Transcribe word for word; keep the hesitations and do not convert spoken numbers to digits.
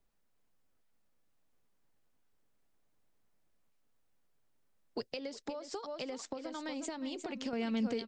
El esposo, el esposo no me dice a mí porque obviamente